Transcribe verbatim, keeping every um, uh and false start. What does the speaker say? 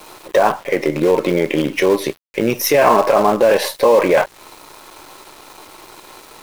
e degli ordini religiosi iniziarono a tramandare storia